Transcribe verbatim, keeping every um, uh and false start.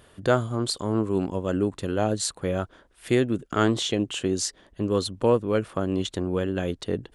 Durham's own room overlooked a large square filled with ancient trees and was both well furnished and well lighted.